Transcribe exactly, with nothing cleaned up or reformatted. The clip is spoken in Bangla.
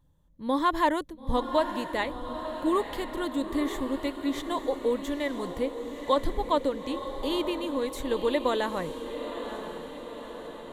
মহাভারত, ভগবদ্গীতায়, কুরুক্ষেত্র যুদ্ধের শুরুতে কৃষ্ণ ও অর্জুনের মধ্যে কথোপকথনটি এই দিনই হয়েছিল বলে বলা হয়।